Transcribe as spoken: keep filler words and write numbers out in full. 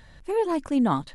Very likely not.